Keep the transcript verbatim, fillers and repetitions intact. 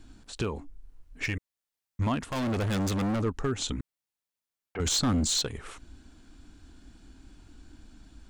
Still, she might fall into the hands of another person. Her son's safe.